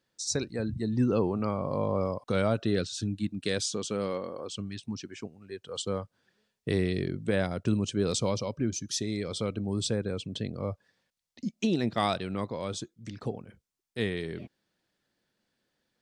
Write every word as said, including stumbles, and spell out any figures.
selv jeg, jeg lider under at gøre det, altså sådan give den gas, og så, og så miste motivationen lidt, og så øh, være dødmotiveret, og så også opleve succes, og så det modsatte og sådan ting, og i en eller anden grad er det jo nok også vilkårene. Øh,